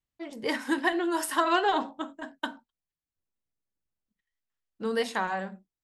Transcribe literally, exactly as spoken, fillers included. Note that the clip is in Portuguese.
de Deus, mas não gostava, não. Não deixaram.